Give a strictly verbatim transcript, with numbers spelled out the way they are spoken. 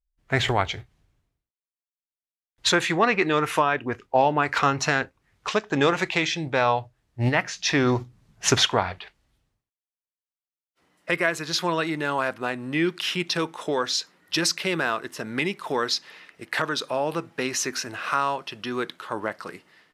Thanks for watching. So if you want to get notified with all my content, click the notification bell next to subscribed. Hey guys, I just want to let you know I have my new keto course just came out. It's a mini course. It covers all the basics and how to do it correctly.